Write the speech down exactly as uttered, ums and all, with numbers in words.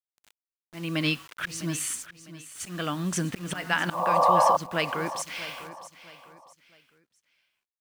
many, many Christmas sing-alongs and things like that, and I'm going to all sorts of play groups.